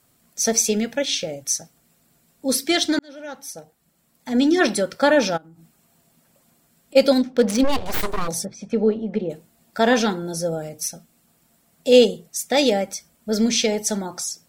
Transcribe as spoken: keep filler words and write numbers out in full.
Со всеми прощается. Успешно нажраться, а меня ждет Каражан. Это он в подземелье собрался в сетевой игре. Каражан называется. Эй, стоять, возмущается Макс.